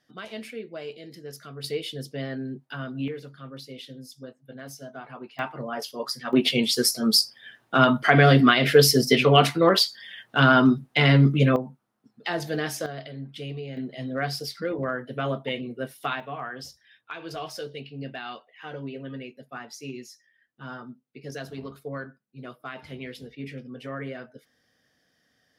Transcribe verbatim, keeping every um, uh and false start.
My entryway into this conversation has been um, years of conversations with Vanessa about how we capitalize folks and how we change systems. Um, primarily, my interest is digital entrepreneurs. Um, and, you know, as Vanessa and Jamie and, and the rest of this crew were developing the five R's, I was also thinking about how do we eliminate the five C's? Um, because as we look forward, you know, five, ten years in the future, the majority of the